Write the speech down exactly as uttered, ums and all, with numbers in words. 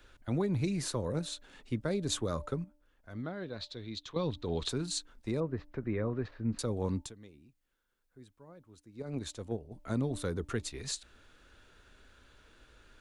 And when he saw us, he bade us welcome, and married us to his twelve daughters, the eldest to the eldest, and so on to me, whose bride was the youngest of all, and also the prettiest.